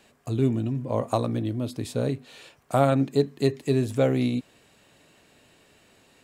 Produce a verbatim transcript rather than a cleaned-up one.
aluminum, or aluminium as they say, and it, it, it is very